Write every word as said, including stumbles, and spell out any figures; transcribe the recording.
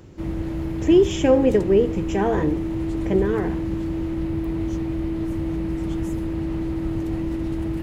Please show me the way to Jalan Kenarah.